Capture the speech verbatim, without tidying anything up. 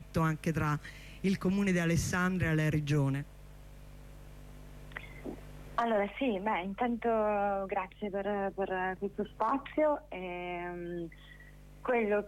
anche tra il comune di Alessandria e la regione. Allora sì, beh, intanto grazie per, per questo spazio. E, quello